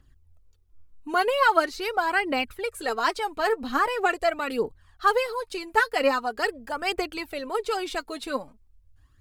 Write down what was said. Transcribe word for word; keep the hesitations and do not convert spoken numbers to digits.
મને આ વર્ષે મારા નેટફ્લિક્સ લવાજમ પર ભારે વળતર મળ્યું. હવે હું ચિંતા કર્યા વગર ગમે તેટલી ફિલ્મો જોઈ શકું છું.